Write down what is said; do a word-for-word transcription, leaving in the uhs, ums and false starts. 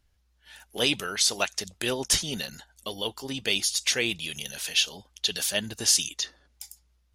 Labour selected Bill Teenan, a locally based trade union official, to defend the seat.